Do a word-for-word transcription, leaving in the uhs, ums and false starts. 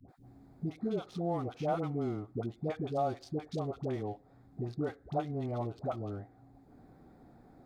He's still exploring a shabby move, but he's kept his eyes fixed on the table, his grip tightening on his cutlery.